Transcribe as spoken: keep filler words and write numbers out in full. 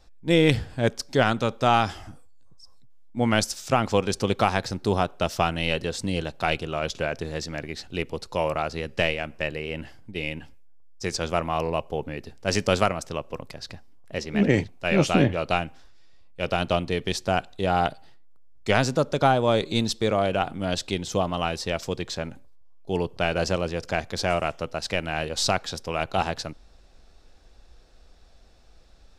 Niin, että kyllähän tota, mun mielestä Frankfurtista tuli kahdeksantuhatta fania, että jos niille kaikilla olisi lyöty esimerkiksi liput kouraa siihen teidän peliin, niin sitten se olisi varmaan ollut loppuun myyty. Tai sitten olisi varmasti loppunut kesken esimerkiksi. Niin, tai jotain, niin. jotain, jotain ton tyyppistä. Ja kyllähän se totta kai voi inspiroida myöskin suomalaisia futiksen kuluttajia tai sellaisia, jotka ehkä seuraa tätä skeneä, jos Saksassa tulee kahdeksan